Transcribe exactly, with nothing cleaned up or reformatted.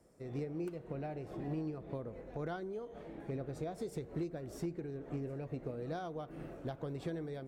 diez mil escolares, niños por, por año, que lo que se hace se explica el ciclo hidrológico del agua, las condiciones medioambientales.